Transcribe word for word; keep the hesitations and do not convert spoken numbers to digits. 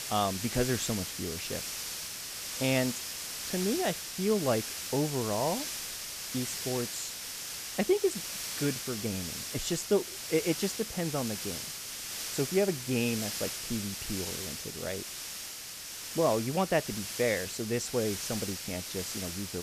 um, because there's so much viewership. And to me, I feel like overall, esports, I think is good for gaming. It's just the, it, it just depends on the game. So if you have a game that's like PvP oriented, right? Well, you want that to be fair, so this way somebody can't just, you know, use their